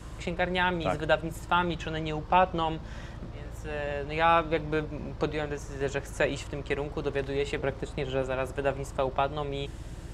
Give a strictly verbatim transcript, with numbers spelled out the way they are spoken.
księgarniami, tak. z wydawnictwami, czy one nie upadną. Więc no ja jakby podjąłem decyzję, że chcę iść w tym kierunku. Dowiaduję się praktycznie, że zaraz wydawnictwa upadną i